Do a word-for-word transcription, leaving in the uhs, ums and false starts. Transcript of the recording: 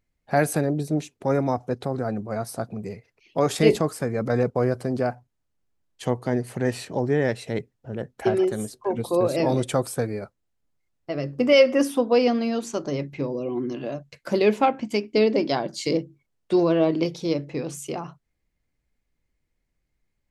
Her sene bizim boya muhabbeti oluyor hani boyatsak mı diye. O şeyi E, çok seviyor. Böyle boyatınca çok hani fresh oluyor ya şey böyle Temiz tertemiz koku, pürüzsüz. Onu evet. çok seviyor. Evet. Bir de evde soba yanıyorsa da yapıyorlar onları. Kalorifer petekleri de gerçi duvara leke yapıyor siyah.